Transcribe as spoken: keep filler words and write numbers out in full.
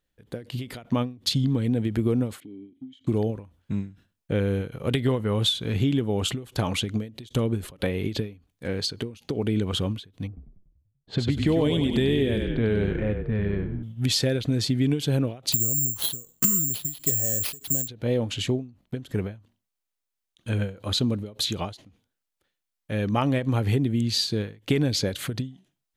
Der gik ikke ret mange timer, inden vi begyndte at få udskudt ordre. Mm. Øh, og det gjorde vi også. Hele vores lufthavnssegment, det stoppede fra dag et af. Øh, så det var en stor del af vores omsætning. Så, så vi, vi gjorde, gjorde egentlig det, at, øh, at øh, vi satte os ned og sige, at vi er nødt til at have noget ret til de omhus. Så hvis vi skal have seks mand tilbage i organisationen, hvem skal det være? Øh, og så måtte vi opsige resten. Øh, mange af dem har vi heldigvis øh, genansat, fordi